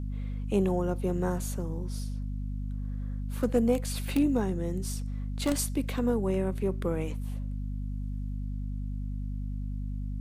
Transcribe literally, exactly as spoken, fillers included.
in all of your muscles. For the next few moments, just become aware of your breath.